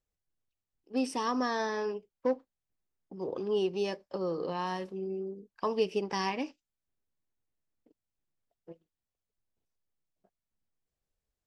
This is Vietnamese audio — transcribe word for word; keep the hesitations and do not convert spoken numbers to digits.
Vì sao mà Phúc muốn nghỉ việc ở à, công việc hiện tại đấy?